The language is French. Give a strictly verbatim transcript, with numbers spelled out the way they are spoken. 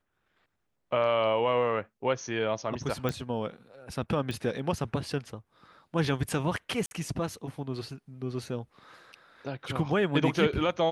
Euh, ouais, ouais, ouais. Ouais, c'est euh, c'est un mystère. Approximativement, ouais. Euh, C'est un peu un mystère. Et moi, ça me passionne ça. Moi, j'ai envie de savoir qu'est-ce qui se passe au fond de nos, océ- nos océans. Du coup, D'accord. moi et mon Et donc équipe, euh, là, t'es en,